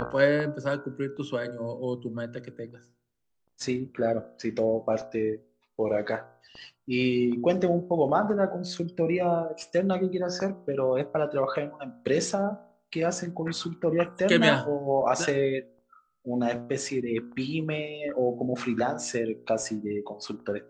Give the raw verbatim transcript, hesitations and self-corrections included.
puedes empezar a cumplir tu sueño o, o tu meta que tengas. Sí, claro, sí, todo parte por acá. Y cuénteme un poco más de la consultoría externa que quiere hacer, pero ¿es para trabajar en una empresa que hace consultoría externa o hacer una especie de pyme o como freelancer casi de consultor externo?